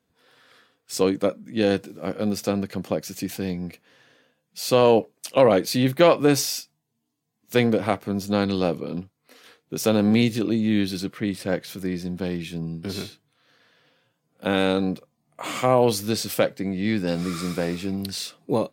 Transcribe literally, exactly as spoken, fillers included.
So that, yeah, I understand the complexity thing. So, all right, so you've got this thing that happens nine eleven that's then immediately used as a pretext for these invasions. Mm-hmm. And how's this affecting you then, these invasions? Well,